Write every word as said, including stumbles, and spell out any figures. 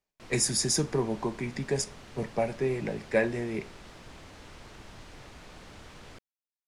El suceso provocó críticas por parte del alcalde de